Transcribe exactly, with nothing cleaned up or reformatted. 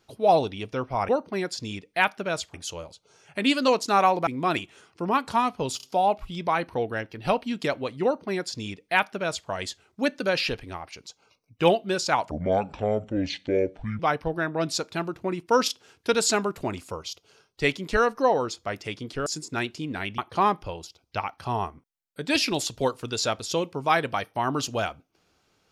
quality of their product your plants need at the best soils. And even though it's not all about money, Vermont Compost's fall pre-buy program can help you get what your plants need at the best price with the best shipping options. Don't miss out. Vermont Compost's fall pre-buy program runs September twenty-first to December twenty-first. Taking care of growers by taking care of since nineteen ninety. Compost dot com. Additional support for this episode provided by Farmers Web.